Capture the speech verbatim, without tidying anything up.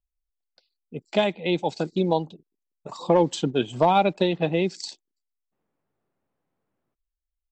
Ik kijk even of er iemand de grootste bezwaren tegen heeft.